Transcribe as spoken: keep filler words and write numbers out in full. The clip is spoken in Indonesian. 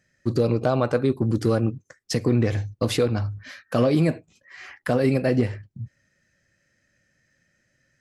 kebutuhan utama, tapi kebutuhan sekunder, opsional. Kalau ingat, kalau ingat aja.